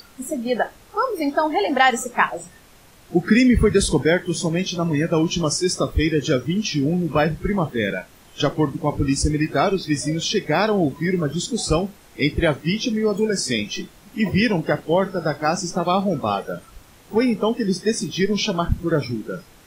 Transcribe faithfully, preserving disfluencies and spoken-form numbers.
Em seguida, vamos então relembrar esse caso. O crime foi descoberto somente na manhã da última sexta-feira, dia vinte e um, no bairro Primavera. De acordo com a polícia militar, os vizinhos chegaram a ouvir uma discussão entre a vítima e o adolescente e viram que a porta da casa estava arrombada. Foi então que eles decidiram chamar por ajuda.